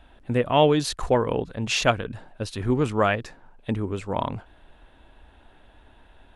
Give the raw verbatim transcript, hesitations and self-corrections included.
and they always quarreled and shouted as to who was right and who was wrong.